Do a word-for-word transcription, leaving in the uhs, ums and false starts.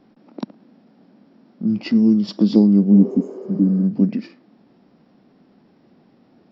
ничего не сказал не выебать тебя не будешь